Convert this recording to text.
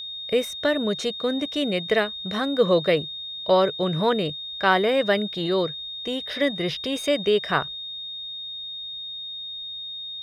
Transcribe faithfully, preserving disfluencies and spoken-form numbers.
इस पर मुचिकुंद की निद्रा भंग हो गई, और उन्होंने, कालयवन की ओर, तीक्ष्ण दृष्टि से देखा।